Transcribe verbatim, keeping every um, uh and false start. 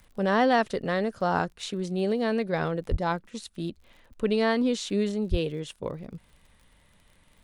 When I left at nine o'clock, she was kneeling on the ground at the doctor's feet, putting on his shoes and gaiters for him.